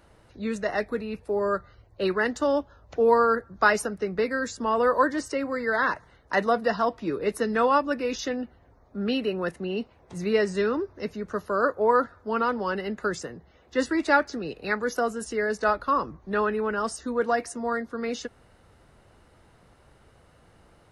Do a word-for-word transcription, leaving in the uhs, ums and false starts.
use the equity for a rental or buy something bigger, smaller, or just stay where you're at. I'd love to help you. It's a no obligation meeting with me. It's via Zoom if you prefer, or one-on-one in person. Just reach out to me, amber sells the sierras dot com. Know anyone else who would like some more information?